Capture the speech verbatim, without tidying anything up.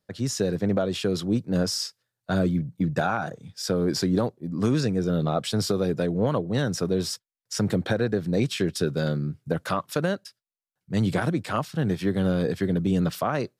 like he said, if anybody shows weakness, uh, you you die. So so you don't losing isn't an option. So they they want to win. So there's some competitive nature to them. They're confident. Man, you got to be confident if you're gonna if you're gonna be in the fight.